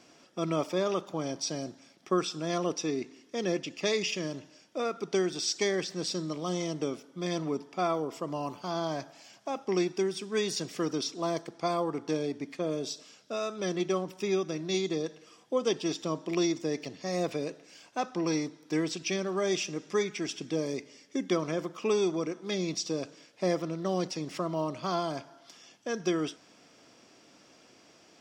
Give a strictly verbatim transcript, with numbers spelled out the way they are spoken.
enough eloquence and personality and education, uh, but there's a scarceness in the land of men with power from on high. I believe there's a reason for this lack of power today, because uh, many don't feel they need it, or they just don't believe they can have it. I believe there's a generation of preachers today who don't have a clue what it means to have an anointing from on high. And there's